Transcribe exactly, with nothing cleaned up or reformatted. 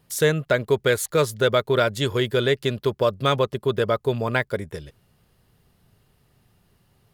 ସେନ୍ ତାଙ୍କୁ ପେଷ୍କସ୍ ଦେବାକୁ ରାଜି ହୋଇଗଲେ କିନ୍ତୁ ପଦ୍ମାବତୀକୁ ଦେବାକୁ ମନା କରିଦେଲେ ।